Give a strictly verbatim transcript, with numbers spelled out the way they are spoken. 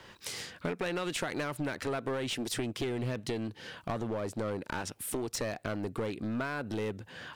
I'm going to play another track now from that collaboration between Kieran Hebden, otherwise known as Fortet, and the great Madlib.